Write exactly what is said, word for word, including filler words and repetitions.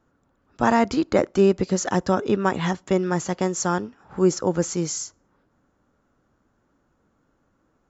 but I did that day because I thought it might have been my second son, who is overseas.